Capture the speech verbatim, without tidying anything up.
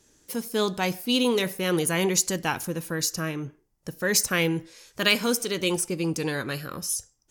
fulfilled by feeding their families. I understood that for the first time, the first time that I hosted a Thanksgiving dinner at my house.